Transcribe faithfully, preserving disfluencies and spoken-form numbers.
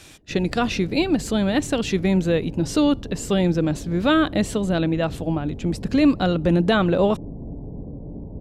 שנקרא שבעים, עשרים, עשר, שבעים זה התנסות, עשרים זה מהסביבה, עשר זה הלמידה הפורמלית. שמסתכלים על בן אדם לאורך